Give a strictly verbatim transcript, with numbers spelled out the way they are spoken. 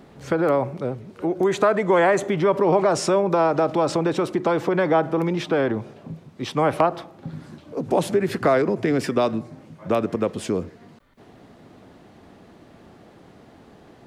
Federal. É. O, o Estado de Goiás pediu a prorrogação da, da atuação desse hospital e foi negado pelo Ministério. Isso não é fato? Eu posso verificar, eu não tenho esse dado, dado para dar para o senhor.